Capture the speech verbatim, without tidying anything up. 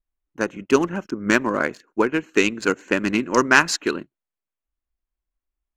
that you don't have to memorize whether things are feminine or masculine.